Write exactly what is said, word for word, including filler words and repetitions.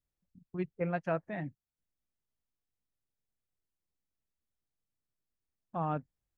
Quiz खेलना चाहते हैं? हाँ,